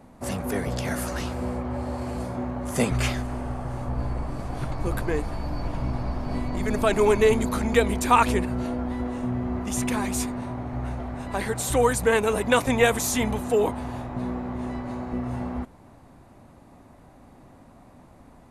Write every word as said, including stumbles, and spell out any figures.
Think very carefully. Think. Look, man. Even if I knew a name, you couldn't get me talking. These guys... I heard stories, man, that like nothing you ever seen before.